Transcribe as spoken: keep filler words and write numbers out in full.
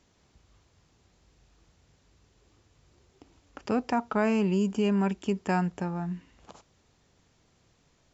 кто такая лидия маркитантова